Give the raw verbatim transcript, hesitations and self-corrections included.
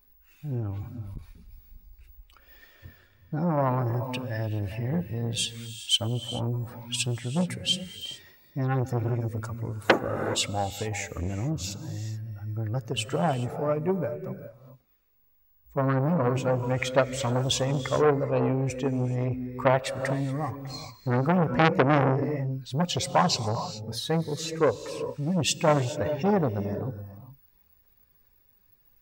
Now, now all I have to add in here is some form of center of interest. And I'm thinking of a couple of uh, small fish or minnows, and I'm going to let this dry before I do that, though. For my minnows, I've mixed up some of the same color that I used in the cracks between the rocks. And I'm going to paint them in, in as much as possible with single strokes. I'm going to start at the head of the minnow